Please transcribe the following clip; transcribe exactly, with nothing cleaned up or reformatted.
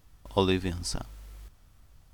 Olivenza.